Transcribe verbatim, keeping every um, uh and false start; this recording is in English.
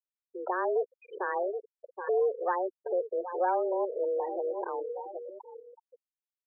Garlic chive, steamed rice cake is well known in my hometown.